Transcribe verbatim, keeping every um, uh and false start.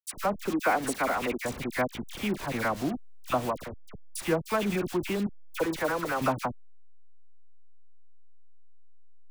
Pas kedutaan besar Amerika Serikat di Kiev hari Rabu bahwa Presiden Vladimir Putin berencana menambah